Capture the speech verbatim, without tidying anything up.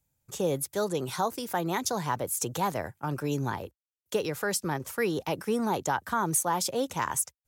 Kids building healthy financial habits together on Greenlight. Get your first month free at greenlight.com slash ACAST